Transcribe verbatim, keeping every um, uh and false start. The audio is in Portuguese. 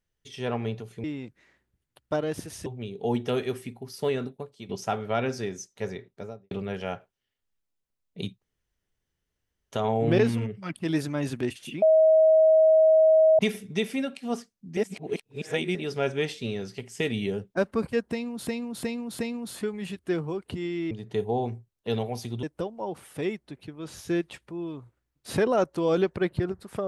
Geralmente eu filme Parece ser. dormir. Ou então eu fico sonhando com aquilo, sabe? Várias vezes. Quer dizer, pesadelo, né, já. Então, Mesmo aqueles mais bestinhos. def- defina o que você... Isso aí os mais bestinhas. O que é que seria? É porque tem uns, tem uns, tem uns, tem uns filmes de terror que De terror, eu não consigo é tão mal feito que você, tipo, sei lá, tu olha pra aquilo e tu fala.